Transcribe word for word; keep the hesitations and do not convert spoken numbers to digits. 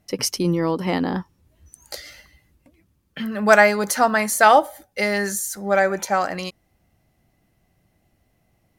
sixteen-year-old Hannah? What I would tell myself is what I would tell any